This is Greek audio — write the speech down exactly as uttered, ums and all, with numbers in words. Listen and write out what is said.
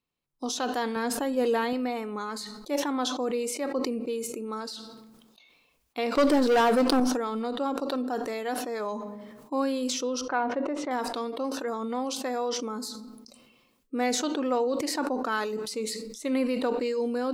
Ο Σατανάς θα γελάει με εμάς και θα μας χωρίσει από την πίστη μας. Έχοντας λάβει τον θρόνο του από τον Πατέρα Θεό, ο Ιησούς κάθεται σε αυτόν τον θρόνο ως Θεός μας. Μέσω του λόγου της Αποκάλυψης συνειδητοποιούμε ότι